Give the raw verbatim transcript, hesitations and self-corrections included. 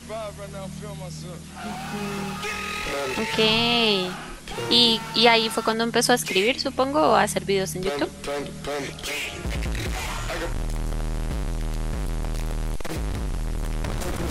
Ok. ¿Y, y ahí fue cuando empezó a escribir, supongo, o a hacer videos en YouTube?